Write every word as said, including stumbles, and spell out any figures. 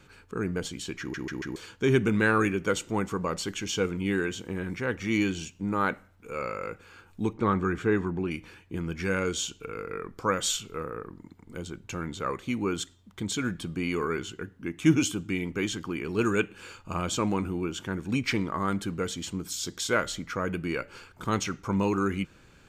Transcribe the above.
Very messy situation. They had been married at this point for about six or seven years, and Jack G is not uh, looked on very favorably in the jazz uh, press, uh, as it turns out. He was considered to be, or is accused of being, basically illiterate, uh, someone who was kind of leeching on to Bessie Smith's success. He tried to be a concert promoter. He